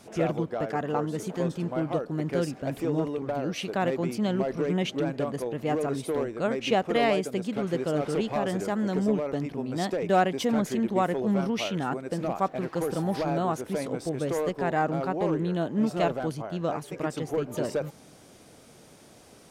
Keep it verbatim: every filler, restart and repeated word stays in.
pierdut pe care l-am găsit în timpul documentării pentru Mortul și care conține lucruri neștiute despre viața lui Stoker, și a treia este ghidul de călătorii, care înseamnă mult pentru mine, deoarece mă simt oarecum rușinat pentru faptul că strămoșul meu a scris o poveste care a aruncat o lumină nu chiar pozitivă asupra acestei țări.